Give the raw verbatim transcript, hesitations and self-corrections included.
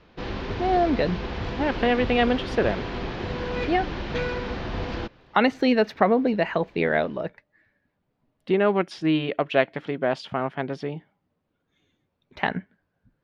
Yeah, I'm good. Yeah, play everything I'm interested in. Yeah. Honestly, that's probably the healthier outlook. Do you know what's the objectively best Final Fantasy? ten.